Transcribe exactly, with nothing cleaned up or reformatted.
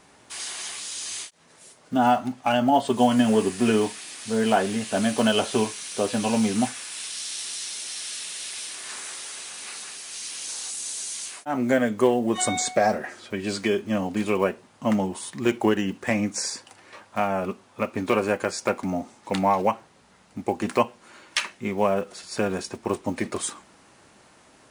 Now I am also going in with the blue very lightly, también con el azul, estoy haciendo lo mismo. I'm gonna go with some spatter, so you just get, you know, these are like almost liquidy paints. Uh, la pintura ya casi está como, como agua, un poquito, y voy a hacer este puros puntitos.